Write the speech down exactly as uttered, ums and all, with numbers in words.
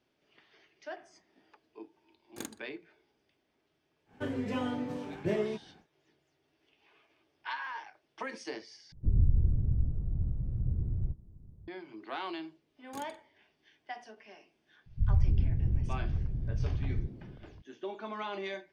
Toots? Oh, babe? Ah, princess. Here, I'm drowning. You know what? That's okay. I'll take care of it myself. Fine. That's up to you. Just don't come around here